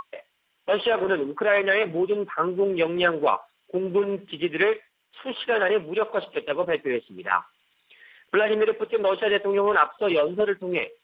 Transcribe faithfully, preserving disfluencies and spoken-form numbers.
러시아군은 우크라이나의 모든 방공 역량과 공군 기지들을 수시간 안에 무력화시켰다고 발표했습니다. 블라디미르 푸틴 러시아 대통령은 앞서 연설을 통해